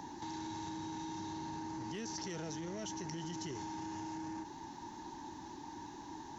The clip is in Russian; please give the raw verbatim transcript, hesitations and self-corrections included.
Детские развивашки для детей.